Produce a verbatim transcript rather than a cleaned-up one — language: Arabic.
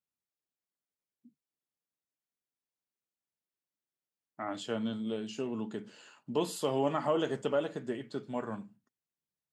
عشان الشغل وكده. بص، هو انا هقول لك، انت بقالك قد ايه بتتمرن؟